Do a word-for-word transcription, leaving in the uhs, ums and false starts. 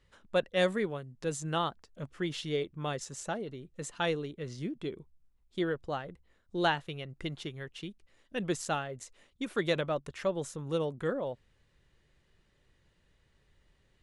But everyone does not appreciate my society as highly as you do, he replied, laughing and pinching her cheek. And besides, you forget about the troublesome little girl.